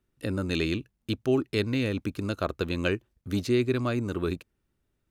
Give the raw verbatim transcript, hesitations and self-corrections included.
എന്ന നിലയിൽ ഇപ്പോൾ എന്നെ ഏൽപ്പിക്കുന്ന കർത്തവ്യങ്ങൾ വിജയകരമായി നിർവഹിക്കുന്നതിന്